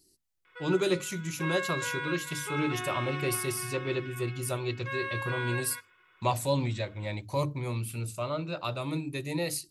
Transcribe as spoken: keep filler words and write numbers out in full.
Onu böyle küçük düşürmeye çalışıyordu. İşte soruyordu işte Amerika işte size böyle bir vergi zam getirdi. Ekonominiz mahvolmayacak mı? Yani korkmuyor musunuz falan da adamın dediğine